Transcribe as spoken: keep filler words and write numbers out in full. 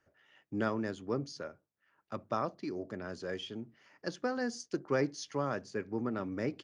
known as WIMSA, about the organization as well as the great strides that women are making